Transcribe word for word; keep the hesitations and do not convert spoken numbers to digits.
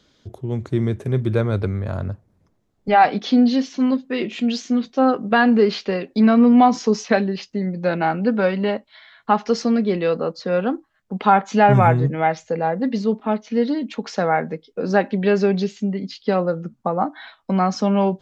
Okulun kıymetini bilemedim yani. Ya ikinci sınıf ve üçüncü sınıfta ben de işte inanılmaz sosyalleştiğim bir dönemdi. Böyle hafta sonu geliyordu atıyorum. Bu partiler Hı vardı hı. üniversitelerde. Biz o partileri çok severdik. Özellikle biraz öncesinde içki alırdık falan. Ondan sonra o